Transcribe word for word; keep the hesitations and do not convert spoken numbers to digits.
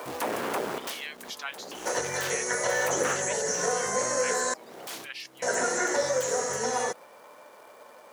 Wie gestaltet die